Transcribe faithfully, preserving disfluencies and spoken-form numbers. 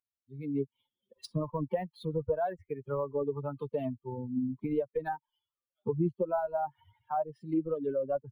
Quindi sono contento, soprattutto per Aris che ritrova il gol dopo tanto tempo. Quindi appena ho visto la, la Aris libero gliel'ho data